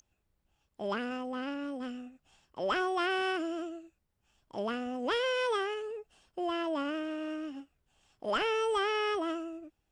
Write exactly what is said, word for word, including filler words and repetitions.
La la la, la la, la la la, la la, la la la.